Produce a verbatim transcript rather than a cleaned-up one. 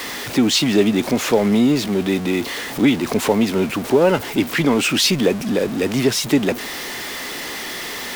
C'était aussi vis-à-vis des conformismes, des, des, oui, des conformismes de tout poil, et puis dans le souci de la, la, la diversité de la